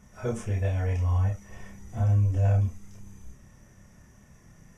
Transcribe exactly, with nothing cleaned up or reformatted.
hopefully they're in line, and um,